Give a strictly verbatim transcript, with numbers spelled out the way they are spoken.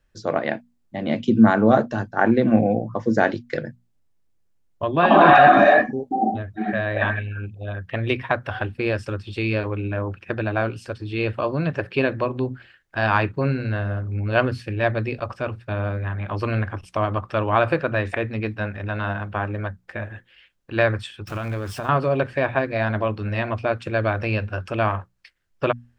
بسرعة يعني. يعني أكيد مع الوقت هتعلم وهفوز عليك كمان. والله أنا متأكد برضو إنك آه، يعني آه، كان ليك حتى خلفية استراتيجية وال- وبتحب الألعاب الاستراتيجية، فأظن تفكيرك برضو آه، هيكون آه، منغمس في اللعبة دي أكتر، فيعني أظن إنك هتستوعب أكتر. وعلى فكرة ده هيساعدني جدا إن أنا بعلمك آه، لعبة الشطرنج. بس أنا عاوز أقول لك فيها حاجة يعني برضو، إن هي ما طلعتش لعبة عادية، ده طلع طلع